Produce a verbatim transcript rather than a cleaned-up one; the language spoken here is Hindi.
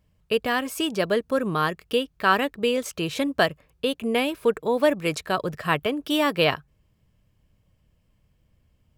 इटारसी जबलपुर मार्ग के कारकबेल स्टेशन पर एक नए फ़ुटओवर ब्रिज का उद्घाटन किया गया।